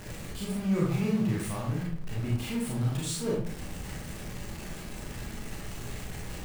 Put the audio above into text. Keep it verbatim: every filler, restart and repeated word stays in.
Give me your hand, dear father, and be careful not to slip.